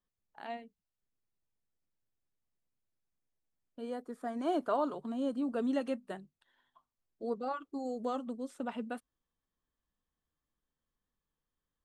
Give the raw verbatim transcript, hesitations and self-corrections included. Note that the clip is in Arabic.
أي. هي تسعينات اه الأغنية دي وجميلة جدا. وبرضو برضو بص بحب